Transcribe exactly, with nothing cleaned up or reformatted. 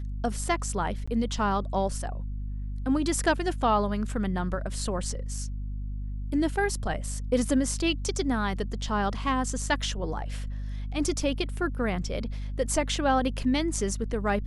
of sex life in the child also, and we discover the following from a number of sources. In the first place, it is a mistake to deny that the child has a sexual life, and to take it for granted that sexuality commences with the ripe